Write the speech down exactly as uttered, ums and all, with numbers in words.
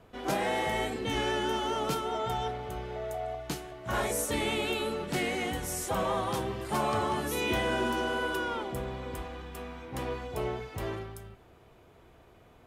Brand new, I sing this song 'cause you.